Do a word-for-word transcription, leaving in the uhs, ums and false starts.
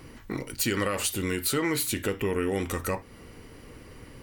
те нравственные ценности, которые он как